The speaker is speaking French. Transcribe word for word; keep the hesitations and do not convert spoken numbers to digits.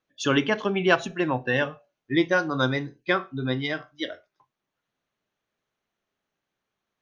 Sur les quatre milliards supplémentaires, l'État n'en amène qu'un de manière directe.